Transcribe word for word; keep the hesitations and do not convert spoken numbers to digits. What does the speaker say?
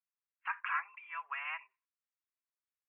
สักครั้งเดียวแวน